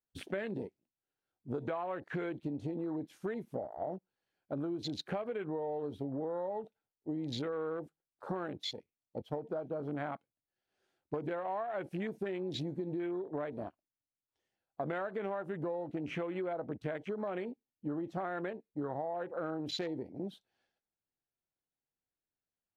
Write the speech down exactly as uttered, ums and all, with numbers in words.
spending. The dollar could continue its free fall and lose its coveted role as the world reserve currency. Let's hope that doesn't happen. But there are a few things you can do right now. American Hartford Gold can show you how to protect your money, your retirement, your hard-earned savings.